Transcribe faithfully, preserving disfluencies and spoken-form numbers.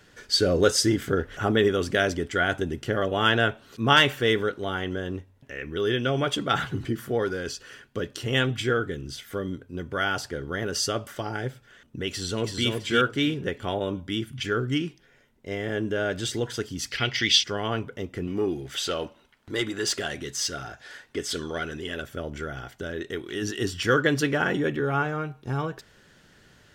So let's see for how many of those guys get drafted to Carolina. My favorite lineman, I really didn't know much about him before this, but Cam Jurgens from Nebraska ran a sub five, makes his own makes beef his own jerky. Beef. They call him Beef Jerky, and uh, just looks like he's country strong and can move. So maybe this guy gets uh, gets some run in the N F L draft. Uh, is, is Jurgens a guy you had your eye on, Alex?